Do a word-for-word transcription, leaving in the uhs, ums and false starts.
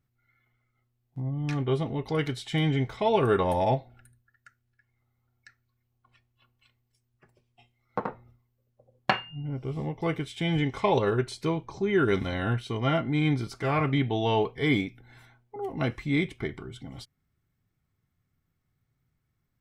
Uh, it doesn't look like it's changing color at all. Yeah, it doesn't look like it's changing color. It's still clear in there, so that means it's got to be below eight. I wonder what my pH paper is going to say.